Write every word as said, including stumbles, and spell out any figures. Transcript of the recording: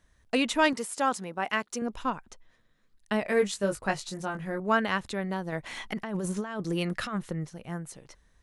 Are you trying to startle me by acting a part? I urged those questions on her one after another, and I was loudly and confidently answered.